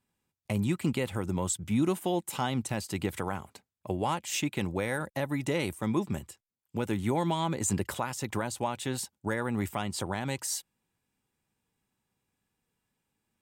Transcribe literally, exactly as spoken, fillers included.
And you can get her the most beautiful time-tested gift around, a watch she can wear every day from Movement. Whether your mom is into classic dress watches, rare and refined ceramics,